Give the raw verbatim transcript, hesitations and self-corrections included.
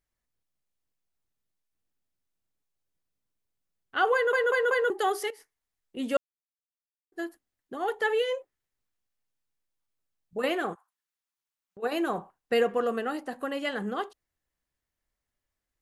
Ah, bueno, bueno, bueno, bueno, entonces. Y yo, no, está bien. Bueno, bueno, pero por lo menos estás con ella en las noches.